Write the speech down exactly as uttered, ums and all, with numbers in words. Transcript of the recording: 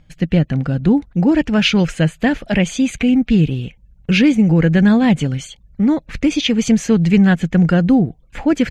В тысяча девятьсот девяносто пятом году город вошел в состав Российской империи. Жизнь города наладилась, но в тысяча восемьсот двенадцатом году в ходе